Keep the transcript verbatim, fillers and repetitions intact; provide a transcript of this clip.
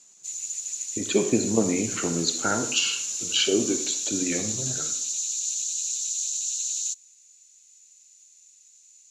He took his money from his pouch and showed it to the young man.